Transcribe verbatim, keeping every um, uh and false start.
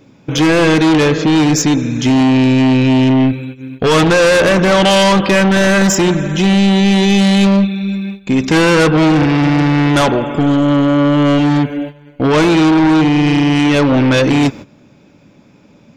الفجار لفي سجين وما أدراك ما سجين كتاب مرقوم ويل يومئذ